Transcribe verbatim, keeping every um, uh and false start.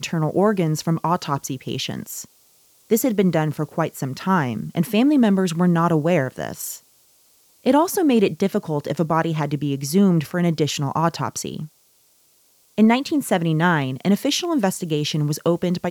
internal organs from autopsy patients. This had been done for quite some time, and family members were not aware of this. It also made it difficult if a body had to be exhumed for an additional autopsy. In nineteen seventy-nine, an official investigation was opened by